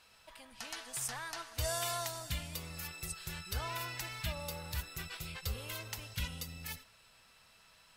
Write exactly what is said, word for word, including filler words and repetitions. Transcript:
I can hear the sound of violins long before it begins.